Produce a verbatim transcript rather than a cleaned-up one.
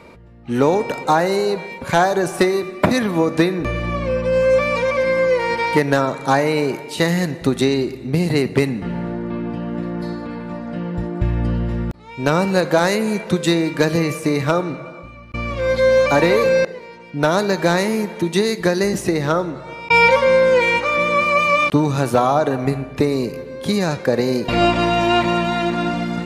लौट आए खैर से फिर वो दिन कि ना आए चैन तुझे मेरे बिन। ना लगाएं तुझे गले से हम, अरे ना लगाएं तुझे गले से हम, तू हजार मिन्नतें किया करे।